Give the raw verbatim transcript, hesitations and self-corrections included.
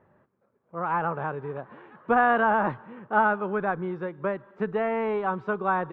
Or I don't know how to do that. But uh, uh, with that music. But today, I'm so glad